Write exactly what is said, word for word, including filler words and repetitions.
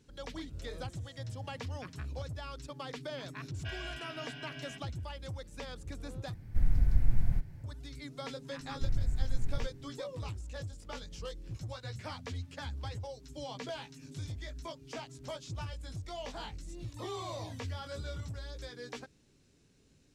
the weekends, I swing it to my crew or down to my fam. Schooling on those knockers like final exams, cause it's that with the irrelevant elements, and it's coming through your blocks. Can't you smell it, trick? What a copycat might hold format. So you get funk tracks, punchlines, and skull hacks. Ooh, got a little red and it's